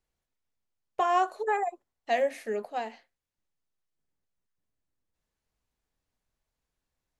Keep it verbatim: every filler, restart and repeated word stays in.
八块还是十块？